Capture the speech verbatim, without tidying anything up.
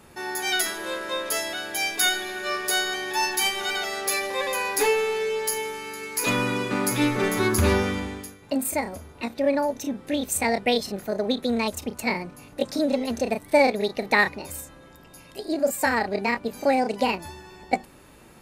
And so, after an all too brief celebration for the Weeping Knight's return, the kingdom entered a third week of darkness. The evil Sard would not be foiled again,